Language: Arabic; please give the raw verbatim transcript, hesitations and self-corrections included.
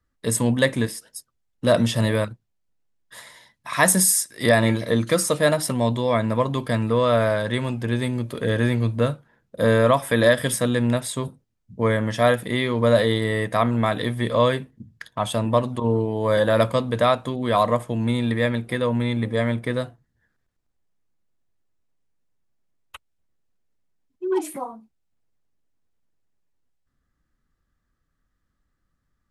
اسمه بلاك ليست. لا مش هانيبال. حاسس يعني ال- القصة فيها نفس الموضوع، ان برضو كان اللي هو ريموند ريدنج ريدنجوت ده آه، راح في الاخر سلم نفسه ومش عارف ايه، وبدأ يتعامل مع الاف في اي عشان برضو العلاقات بتاعته، ويعرفهم مين اللي بيعمل كده ومين اللي بيعمل كده.